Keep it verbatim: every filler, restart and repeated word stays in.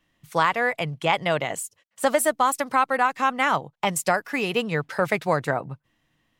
flatter, and get noticed. So visit boston proper dot com now and start creating your perfect wardrobe.